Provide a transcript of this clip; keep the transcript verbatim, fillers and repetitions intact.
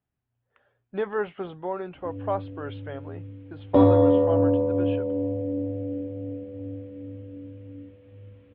Nivers was born into a prosperous family. His father was farmer to the bishop.